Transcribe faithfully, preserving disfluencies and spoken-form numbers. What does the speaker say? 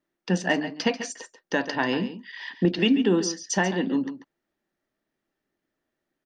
dass eine Textdatei mit Windows-Zeilen- und